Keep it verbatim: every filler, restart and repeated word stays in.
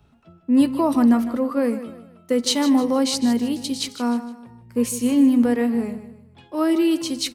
Нікого навкруги, тече молочна річечка, кисільні береги. Ой, річечко,